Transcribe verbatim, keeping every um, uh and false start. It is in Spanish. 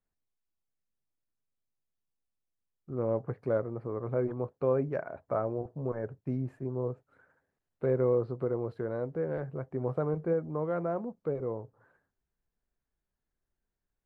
No, pues claro, nosotros la dimos todo y ya estábamos muertísimos, pero súper emocionante. eh, Lastimosamente no ganamos, pero